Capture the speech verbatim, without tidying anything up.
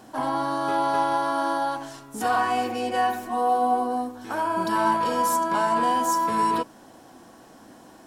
Ah, sei wieder froh, da ist alles für dich.